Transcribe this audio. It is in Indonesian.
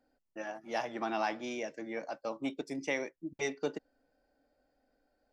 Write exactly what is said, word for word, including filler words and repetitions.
Ya, ya gimana lagi atau atau ngikutin cewek ngikutin